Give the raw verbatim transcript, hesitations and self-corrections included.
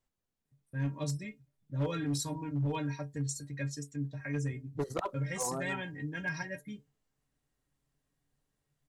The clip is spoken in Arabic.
فاهم قصدي؟ ده هو اللي مصمم، هو اللي حط الاستاتيكال سيستم بتاع حاجه زي دي. بالظبط. فبحس هو دايما أنا ان انا هدفي